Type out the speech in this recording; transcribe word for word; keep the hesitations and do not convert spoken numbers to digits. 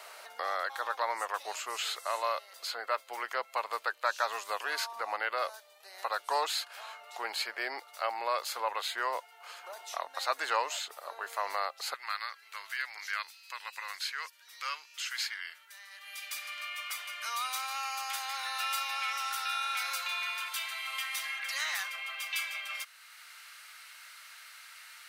eh, que reclama més recursos a la sanitat pública per detectar casos de risc de manera precoç, coincidint amb la celebració el passat dijous, avui fa una setmana, del Dia Mundial per la Prevenció del Suïcidi.